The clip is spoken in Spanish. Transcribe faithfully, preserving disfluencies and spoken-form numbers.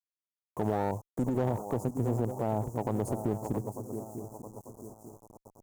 como típicas cosas que se hacen para cuando se pide en Chile.